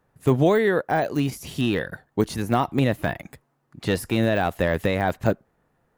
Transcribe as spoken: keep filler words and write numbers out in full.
The Warrior, at least here, which does not mean a thing, just getting that out there, they have put